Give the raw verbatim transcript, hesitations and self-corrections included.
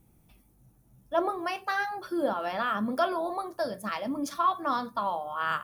แล้วมึงไม่ตั้งเผื่อไว้ล่ะ มึงก็รู้ว่ามึงตื่นสายแล้วมึงชอบนอนต่ออะ